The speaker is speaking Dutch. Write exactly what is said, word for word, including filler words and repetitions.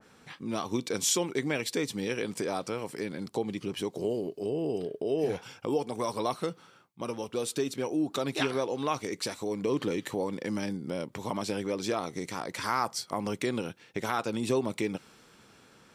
Nou goed, en soms, ik merk steeds meer in het theater of in, in comedyclubs ook, oh, oh, oh. Ja. Er wordt nog wel gelachen, maar er wordt wel steeds meer, oeh, kan ik hier ja. wel om lachen? Ik zeg gewoon doodleuk, gewoon in mijn uh, programma zeg ik wel eens, ja, ik, ik haat andere kinderen. Ik haat er niet zomaar kinderen.